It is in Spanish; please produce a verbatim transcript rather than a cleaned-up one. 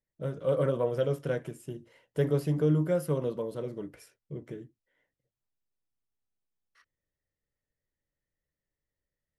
O, o- o nos vamos a los traques, sí. Tengo cinco lucas o nos vamos a los golpes. Ok.